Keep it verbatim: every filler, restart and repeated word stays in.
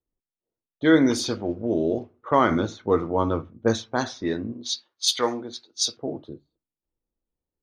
During the civil war, Primus was one of Vespasian's strongest supporters.